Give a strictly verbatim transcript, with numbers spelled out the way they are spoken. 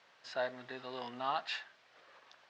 Side, we'll do the little notch.